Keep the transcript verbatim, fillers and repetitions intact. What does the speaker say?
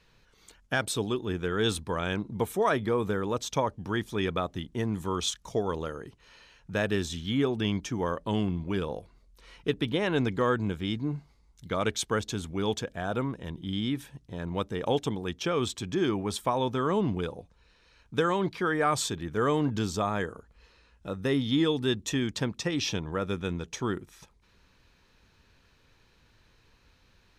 Absolutely there is, Brian. Before I go there, let's talk briefly about the inverse corollary. That is yielding to our own will. It began in the Garden of Eden. God expressed his will to Adam and Eve, and what they ultimately chose to do was follow their own will, their own curiosity, their own desire. Uh, they yielded to temptation rather than the truth.